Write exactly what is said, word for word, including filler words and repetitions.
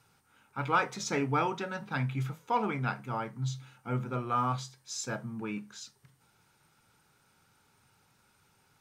I'd like to say well done and thank you for following that guidance over the last seven weeks.